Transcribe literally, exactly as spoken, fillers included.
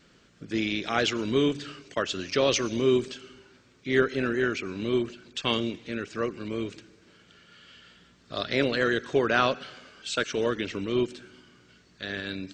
The eyes are removed, parts of the jaws are removed, ear, inner ears are removed, tongue, inner throat removed, uh, anal area cored out, sexual organs removed, and